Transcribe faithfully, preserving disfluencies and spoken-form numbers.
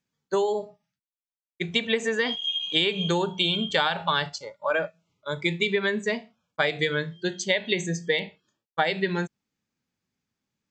तो कितनी प्लेसेस है, एक दो तीन चार पाँच छः, और आ, कितनी विमेंस है, फाइव विमेंस, तो छः प्लेसेस पे फाइव विमेंस